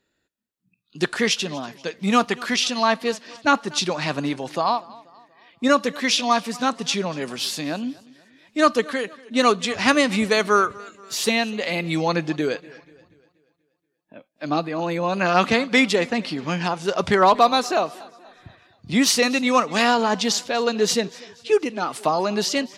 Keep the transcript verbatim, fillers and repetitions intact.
The Christian life. The, you know what the Christian life is? Not that you don't have an evil thought. You know what the Christian life is? Not that you don't ever sin. You know what the, you know, how many of you have ever sinned and you wanted to do it? Am I the only one? Okay, B J, thank you. I was up here all by myself. You sinned and you wanted, well, I just fell into sin. You did not fall into sin.